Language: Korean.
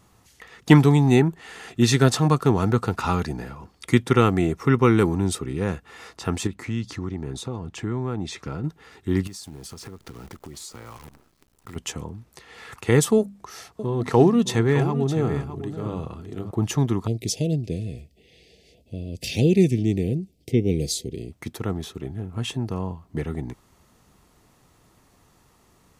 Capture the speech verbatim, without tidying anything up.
김동희님, 이 시간 창밖은 완벽한 가을이네요. 귀뚜라미, 풀벌레 우는 소리에 잠시 귀 기울이면서 조용한 이 시간 일기 쓰면서 새벽다방 듣고 있어요. 그렇죠. 계속 어, 겨울을 제외하고는 제외하고는 우리가 이런 곤충들과 함께 사는데 어, 가을에 들리는 풀벌레 소리, 귀뚜라미 소리는 훨씬 더 매력 있는